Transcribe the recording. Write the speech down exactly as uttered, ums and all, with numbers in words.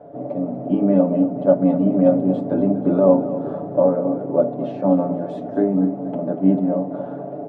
You can email me, drop me an email, use the link below or what is shown on your screen on the video.